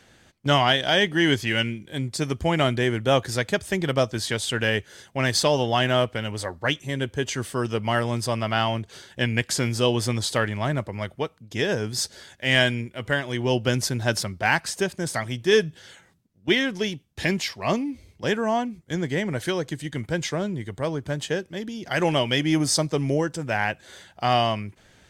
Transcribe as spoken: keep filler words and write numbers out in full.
No, I, I agree with you. And, and to the point on David Bell, because I kept thinking about this yesterday when I saw the lineup and it was a right-handed pitcher for the Marlins on the mound and Nick Senzel was in the starting lineup. I'm like, what gives? And apparently Will Benson had some back stiffness. Now, he did weirdly pinch run later on in the game, and I feel like if you can pinch run, you could probably pinch hit, maybe. I don't know. Maybe it was something more to that. Um